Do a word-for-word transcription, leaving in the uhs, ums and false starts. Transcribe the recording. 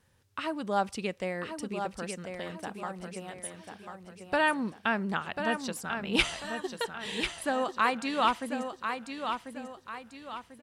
I would love to get there to be the person that plans that far in advance. But I'm I'm not. But That's I'm, just not I'm me. Not. That's just not me. So I do offer these. So I do offer these. I do offer these.